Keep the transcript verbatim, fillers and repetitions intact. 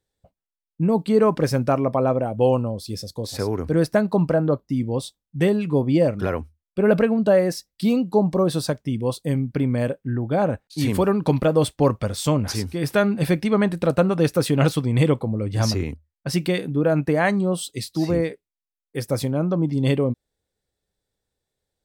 No quiero presentar la palabra bonos y esas cosas. Seguro. Pero están comprando activos del gobierno. Claro. Pero la pregunta es, ¿quién compró esos activos en primer lugar? Sí. Y fueron comprados por personas sí. que están efectivamente tratando de estacionar su dinero, como lo llaman. Sí. Así que durante años estuve sí. estacionando mi dinero en